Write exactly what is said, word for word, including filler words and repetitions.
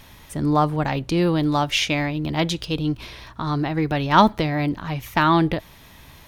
and love what I do and love sharing and educating um, everybody out there. And I found